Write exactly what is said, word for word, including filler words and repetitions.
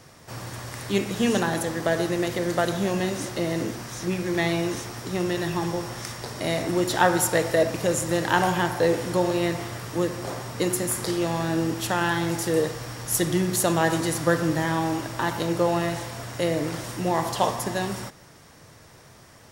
humanize everybody. They make everybody human, and we remain human and humble, and which I respect that, because then I don't have to go in with intensity on trying to seduce somebody, just breaking down. I can go in and more talk to them.